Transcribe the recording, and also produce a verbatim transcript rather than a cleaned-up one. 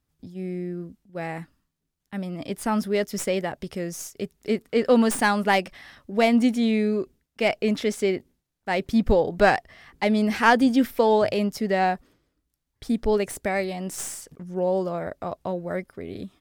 you were, I mean, it sounds weird to say that because it, it, it almost sounds like, when did you get interested by people? But I mean, how did you fall into the people experience role or, or, or work really?